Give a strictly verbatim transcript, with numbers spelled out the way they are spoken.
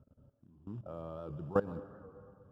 mm-hmm. uh, the Braylon.